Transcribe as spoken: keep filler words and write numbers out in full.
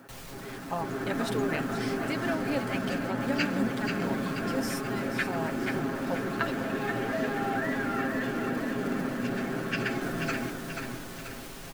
Ja, jag förstår det. Det beror helt enkelt på att jag och min kamrat just nu har en poddapp.